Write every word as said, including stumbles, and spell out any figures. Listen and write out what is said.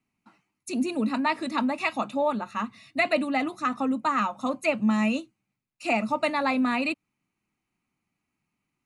สิ่งที่หนูทำได้คือทำได้แค่ขอโทษเหรอคะ? ได้ไปดูแลลูกค้าเขาหรือเปล่า? เขาเจ็บไหม? แขนเขาเป็นอะไรไหม? ได้